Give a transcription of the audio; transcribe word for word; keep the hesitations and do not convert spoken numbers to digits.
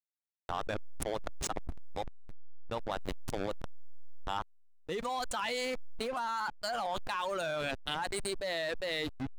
嗱，咩科特生我都揾啲科啊，你科仔點啊？等我較量啊！呢啲咩咩語